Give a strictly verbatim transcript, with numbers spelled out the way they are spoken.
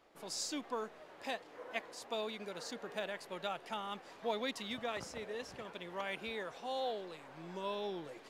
Super Pet Expo. You can go to super pet expo dot com. Boy, wait till you guys see this company right here. Holy moly.